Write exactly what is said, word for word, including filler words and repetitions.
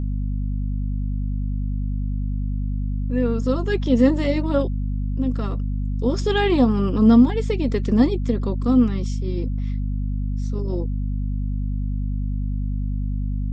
でも、その時全然英語、なんか、オーストラリアも訛りすぎてて何言ってるかわかんないし、そう。